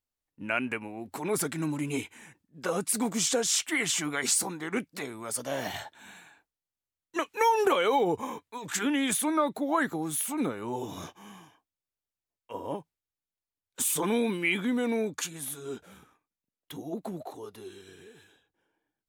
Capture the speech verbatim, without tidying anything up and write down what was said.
なんでもこの先の森に脱獄した死刑囚が潜んでるって噂だ。な、なんだよ、急にそんな怖い顔すんなよ。あ、その右目の傷、どこかで。